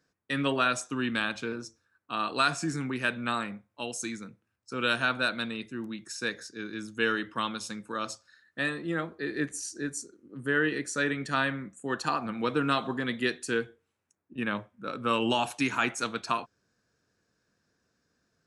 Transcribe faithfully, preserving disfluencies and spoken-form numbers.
in the last three matches. Uh, last season we had nine all season. So to have that many through week six is, is very promising for us. And, you know, it, it's it's a very exciting time for Tottenham. Whether or not we're going to get to, you know, the, the lofty heights of a top